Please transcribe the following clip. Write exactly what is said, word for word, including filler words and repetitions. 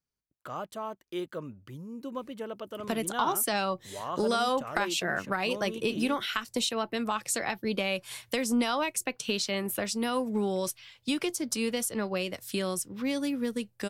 But it's also low pressure, right? Like it, you don't have to show up in Voxer every day. There's no expectations. There's no rules. You get to do this in a way that feels really, really good.